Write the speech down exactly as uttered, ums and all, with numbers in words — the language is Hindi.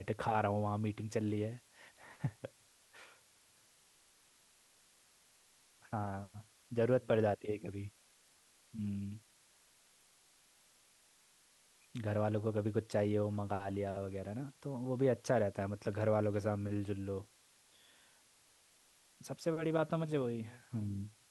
बैठे खा रहा हूँ, वहाँ मीटिंग चल रही है। हाँ, जरूरत पड़ जाती है कभी। हम्म। घर वालों को कभी कुछ चाहिए हो, मंगा लिया वगैरह ना, तो वो भी अच्छा रहता है, मतलब घर वालों के साथ मिलजुल लो। सबसे बड़ी बात तो मुझे वही। हम्म।